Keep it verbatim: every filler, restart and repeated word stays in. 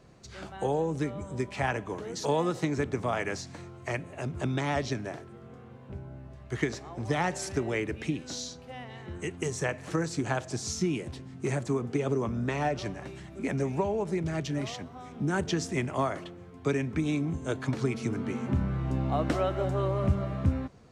All the, the categories, all the things that divide us, and um, imagine that. Because that's the way to peace. It is that first you have to see it. You have to be able to imagine that. Again, the role of the imagination, not just in art, but in being a complete human being. A brotherhood.